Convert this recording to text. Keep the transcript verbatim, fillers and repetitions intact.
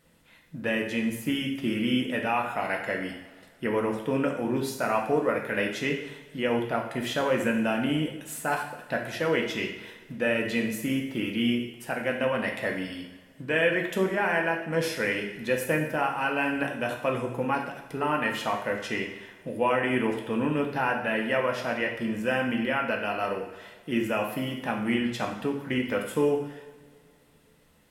د جنسي تیري ادعا ښکاره کوي. یو روغتون وروسته راپور ورکړی چې یو توقیف شوی زنداني سخت ټپي شوی چې د جنسي تیري څرګندونه کوي. د وکټوریا ایالت مشرې جسینتا آلن د خپل حکومت پلان افشا کړ چې غواړي روغتونونو ته د یو اعشاریه پنځه میلیارده ډالرو اضافي تمویل چمتو کړي ترڅو